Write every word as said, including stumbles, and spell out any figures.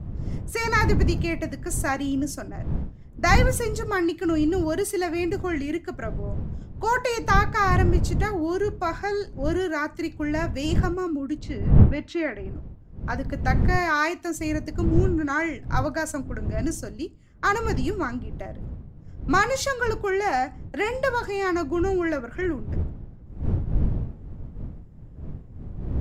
சேனாதிபதி கேட்டதுக்கு சரின்னு சொன்னார். தயவு செஞ்சு மன்னிக்கணும், இன்னும் ஒரு சில வேண்டுகோள் இருக்கு பிரபு. கோட்டையை தாக்க ஆரம்பிச்சுட்டா ஒரு பகல் ஒரு ராத்திரிக்குள்ள வேகமா முடிச்சு வெற்றி அடையணும். அதுக்கு தக்க ஆயத்தம் செய்யறதுக்கு மூணு நாள் அவகாசம் கொடுங்கன்னு சொல்லி அனுமதியும் வாங்கிட்டாரு. மனுஷங்களுக்குள்ள ரெண்டு வகையான குணம் உள்ளவர்கள் உண்டு.